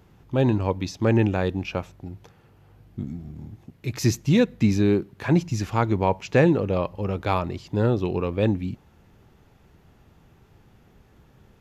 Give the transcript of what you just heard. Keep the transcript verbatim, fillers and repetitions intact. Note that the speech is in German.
meinen Hobbys, meinen Leidenschaften. Existiert diese, kann ich diese Frage überhaupt stellen oder, oder gar nicht, ne? So, oder wenn, wie?